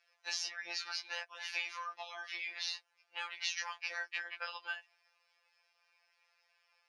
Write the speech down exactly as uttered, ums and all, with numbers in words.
The series was met with favorable reviews, noting strong character development.